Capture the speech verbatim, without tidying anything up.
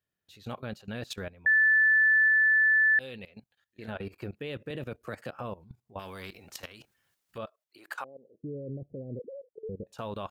She's not going to nursery anymore. Learning, you know, you can be a bit of a prick at home while we're eating tea, but you can't, if you're messing around at get told off